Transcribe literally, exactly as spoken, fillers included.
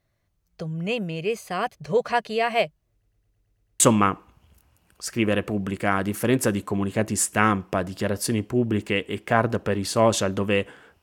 तुमने मेरे साथ धोखा किया है. Insomma, scrive Repubblica, a differenza di comunicati stampa, dichiarazioni pubbliche e card per i social dove